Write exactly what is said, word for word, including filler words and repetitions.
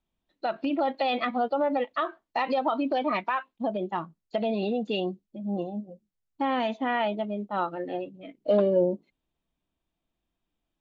แบบพี่เพิร์ดเป็นอ่ะเพิร์ดก็ไม่เป็นเอ้าแป๊บเดียวพอพี่เพิร์ดหายปั๊บเธอเป็นต่อจะเป็นอย่างนี้จริงๆเป็นอย่างนี้ใช่ใช่จะเป็นต่อกันเลยเนี่ยเออ